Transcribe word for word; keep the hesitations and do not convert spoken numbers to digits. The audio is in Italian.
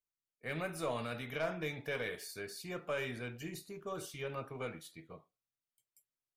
È una zona di grande interesse sia paesaggistico sia naturalistico.